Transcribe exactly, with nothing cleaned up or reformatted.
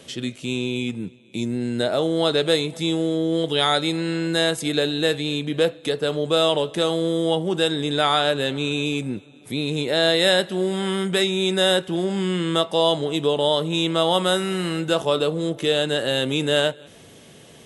المشركين إن أول بيت وضع للناس للذي ببكة مباركا وهدى للعالمين فيه آيات بينات مقام إبراهيم ومن دخله كان آمنا